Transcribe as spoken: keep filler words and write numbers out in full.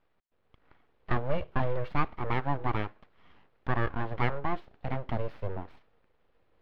Avui el llossat anava barat, però les gambes eren caríssimes.